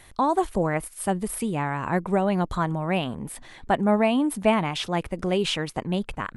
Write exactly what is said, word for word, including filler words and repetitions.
All the forests of the Sierra are growing upon moraines, but moraines vanish like the glaciers that make them.